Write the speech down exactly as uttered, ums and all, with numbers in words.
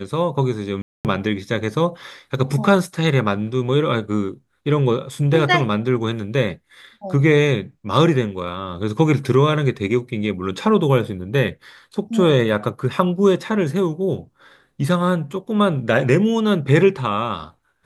그래서 거기서 이제 음식을 만들기 시작해서 약간 어, 북한 스타일의 만두 뭐 이런 아, 그 이런 거 순대 같은 걸 근데, 만들고 했는데 어, 그게 마을이 된 거야. 그래서 거기를 들어가는 게 되게 웃긴 게 물론 차로도 갈 수 있는데 응. 속초에 약간 그 항구에 차를 세우고 이상한 조그만 나- 네모난 배를 타.